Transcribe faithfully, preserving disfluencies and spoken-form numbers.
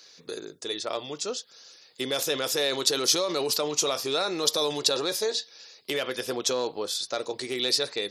televisaban muchos, y me hace, me hace mucha ilusión, me gusta mucho la ciudad, no he estado muchas veces, y me apetece mucho pues estar con Quique Iglesias, que